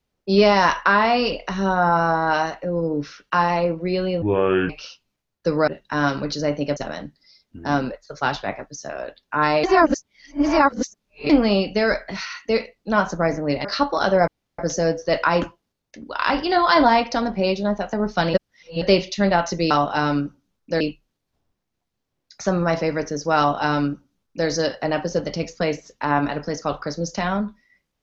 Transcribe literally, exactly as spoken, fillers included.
Yeah, I uh, oof, I really like The Road, um, which is I think of seven. Um, it's the flashback episode. I surprisingly there, there not surprisingly a couple other episodes that I, I you know I liked on the page and I thought they were funny. They've turned out to be um, they're some of my favorites as well. Um, there's a, an episode that takes place um, at a place called Christmas Town.